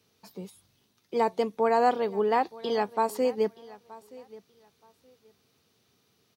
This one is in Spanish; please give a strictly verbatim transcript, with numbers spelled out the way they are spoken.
fases: la temporada regular y la fase de playoffs.